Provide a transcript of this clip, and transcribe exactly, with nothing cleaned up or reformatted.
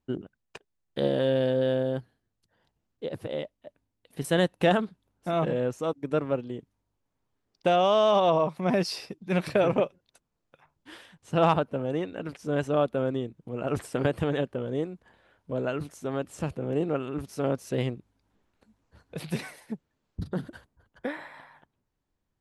آه، في في سنة كام اه. آه، سقط جدار برلين؟ تا اه ماشي، اديني خيارات. سبعة وثمانين، ألف وتسعمية وسبعة وثمانين، ولا ألف وتسعمية وثمانية وثمانين، ولا ألف وتسعمية وتسعة وثمانين، ولا ألف وتسعمية وتسعين؟